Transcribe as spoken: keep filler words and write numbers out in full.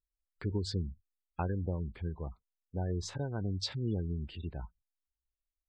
그곳은 아름다운 별과 나의 사랑하는 창이 열린 길이다.